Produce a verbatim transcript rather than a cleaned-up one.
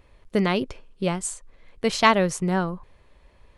The night, yes. The shadows, no.